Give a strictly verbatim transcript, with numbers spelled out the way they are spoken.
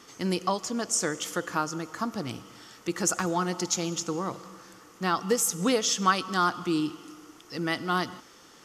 in the ultimate search for cosmic company, because I wanted to change the world. Now, this wish might not be, it might not